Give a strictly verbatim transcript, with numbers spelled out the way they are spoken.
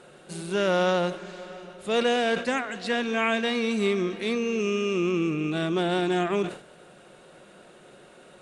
فلا تعجل عليهم إنما نعد